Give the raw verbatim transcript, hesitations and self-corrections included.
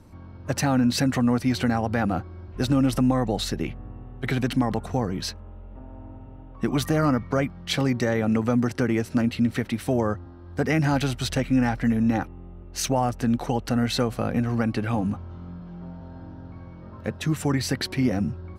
A town in central northeastern Alabama is known as the Marble City because of its marble quarries. It was there on a bright, chilly day on November thirtieth, nineteen fifty-four, that Anne Hodges was taking an afternoon nap, swathed in quilts on her sofa in her rented home. At two forty-six p m,